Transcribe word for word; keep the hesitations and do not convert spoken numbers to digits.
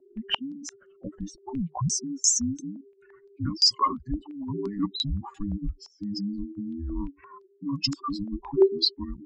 predictions of this pre-Christmas season. Yes, I did want to lay up some favorite seasons of the year, not just because of the Christmas, but